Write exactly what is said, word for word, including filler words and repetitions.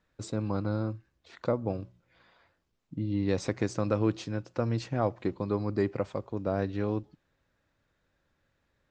semana fica bom. E essa questão da rotina é totalmente real, porque quando eu mudei para a faculdade, eu